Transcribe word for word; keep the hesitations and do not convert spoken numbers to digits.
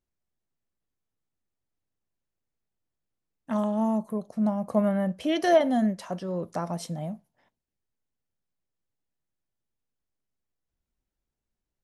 아, 그렇구나. 그러면은 필드에는 자주 나가시나요?